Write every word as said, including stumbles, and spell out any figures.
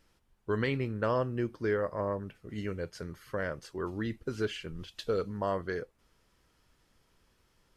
Remaining non-nuclear armed units in France were repositioned to Marville.